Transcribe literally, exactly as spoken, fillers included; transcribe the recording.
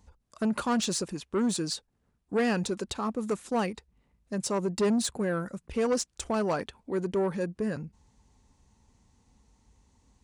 unconscious of his bruises, ran to the top of the flight and saw the dim square of palest twilight where the door had been.